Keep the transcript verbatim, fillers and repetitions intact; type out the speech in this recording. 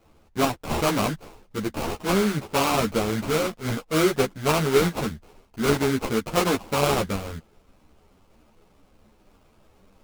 Ja, Salam, with extreme fire danger in orbit one region, leading to total fire down.